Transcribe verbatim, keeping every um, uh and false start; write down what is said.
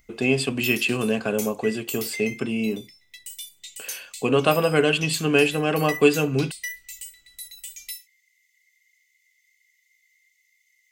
Eu tenho esse objetivo, né, cara? É uma coisa que eu sempre. Quando eu tava, na verdade, no ensino médio, não era uma coisa muito